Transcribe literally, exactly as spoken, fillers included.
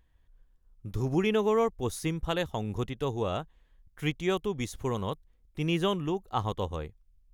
ধুবুৰী নগৰৰ পশ্চিম ফালে সংঘটিত হোৱা তৃতীয়টো বিস্ফোৰণত তিনিজন লোক আহত হয়।